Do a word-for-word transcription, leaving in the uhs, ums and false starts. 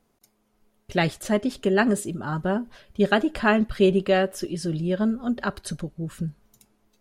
Gleichzeitig gelang es ihm aber, die radikalen Prediger zu isolieren und abzuberufen.